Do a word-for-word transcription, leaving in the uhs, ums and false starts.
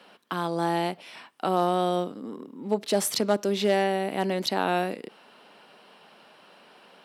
ale uh, občas třeba to, že já nevím, třeba